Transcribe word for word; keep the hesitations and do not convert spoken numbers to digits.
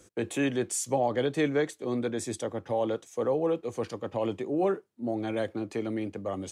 betydligt svagare tillväxt under det sista kvartalet förra året och första kvartalet i år. Många räknade till och med inte bara med